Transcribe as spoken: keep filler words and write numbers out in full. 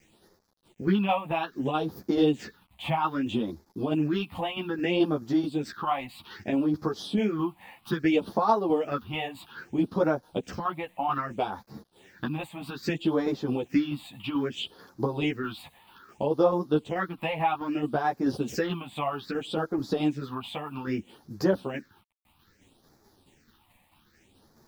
We know that life is challenging. When we claim the name of Jesus Christ and we pursue to be a follower of His, we put a, a target on our back. And this was a situation with these Jewish believers. Although the target they have on their back is the same as ours, their circumstances were certainly different.